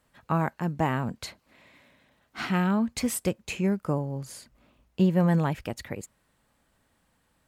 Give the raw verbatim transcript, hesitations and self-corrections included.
are about how to stick to your goals even when life gets crazy.